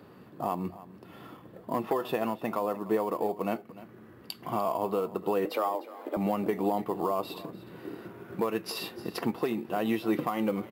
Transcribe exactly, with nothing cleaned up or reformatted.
Um, unfortunately, I don't think I'll ever be able to open it. Uh, all the, the blades are out in one big lump of rust. But it's it's complete. I usually find them